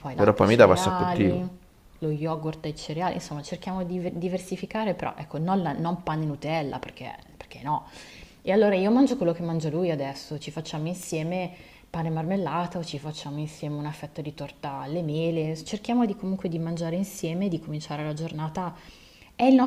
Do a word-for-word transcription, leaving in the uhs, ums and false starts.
poi però poi mi dà passacottivo. Lo yogurt e i cereali, insomma cerchiamo di diversificare, però ecco, non, la, non pane e Nutella, perché, perché no? E allora io mangio quello che mangia lui adesso, ci facciamo insieme pane e marmellata o ci facciamo insieme una fetta di torta alle mele, cerchiamo di comunque di mangiare insieme e di cominciare la giornata. È il